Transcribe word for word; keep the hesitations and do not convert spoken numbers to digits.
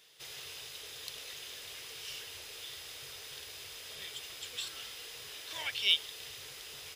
Crikey!